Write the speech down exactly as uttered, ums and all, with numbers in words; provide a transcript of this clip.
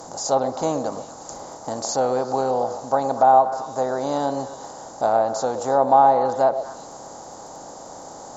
the southern kingdom. And so it will bring about their end. Uh, and so Jeremiah is that